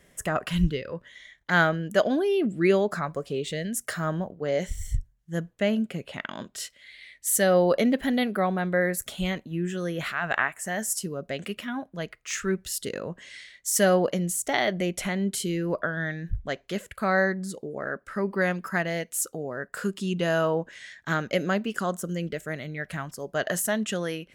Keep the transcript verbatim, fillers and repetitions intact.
Scout can do. Um, the only real complications come with the bank account. So independent girl members can't usually have access to a bank account like troops do. So instead, they tend to earn like gift cards or program credits or cookie dough. Um, it might be called something different in your council, but essentially